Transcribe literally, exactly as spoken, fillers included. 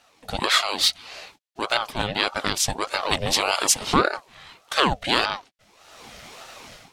commercials within Colombia, but also within Venezuela as a whole. Caribbean